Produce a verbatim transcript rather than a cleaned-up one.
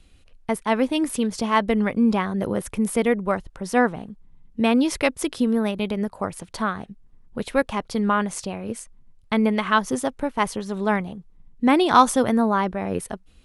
As everything seems to have been written down that was considered worth preserving, manuscripts accumulated in the course of time, which were kept in monasteries and in the houses of professors of learning, many also in the libraries of